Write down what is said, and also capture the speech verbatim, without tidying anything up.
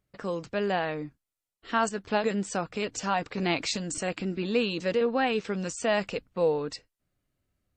below has a plug-and socket type connection so can be levered away from the circuit board.